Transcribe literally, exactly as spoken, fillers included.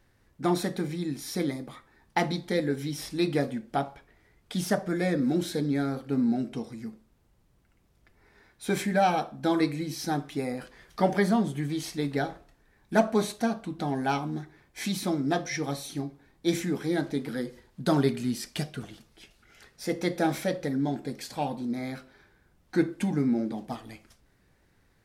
Dans cette ville célèbre habitait le vice-légat du pape, qui s'appelait Monseigneur de Montorio. Ce fut là, dans l'église Saint-Pierre, qu'en présence du vice-légat, l'apostat tout en larmes fit son abjuration et fut réintégré dans l'église catholique. C'était un fait tellement extraordinaire que tout le monde en parlait.